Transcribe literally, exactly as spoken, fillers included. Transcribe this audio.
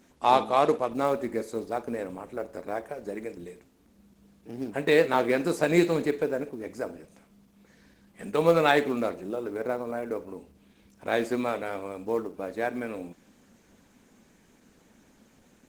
ఆ car Padmavati guest house దాకా నేను మాట్లాడతా రాక జరిగింది లేదు. అంటే నాకు ఎంత సన్నిహితం చెప్పేదానికి ఒక ఎగ్జాంపుల్ చెప్తాను. ఎంతోమంది నాయకులు ఉన్నారు జిల్లాలో. వీర్రాఘవ నాయుడు అప్పుడు రాయలసీమ బోర్డు చైర్మన్,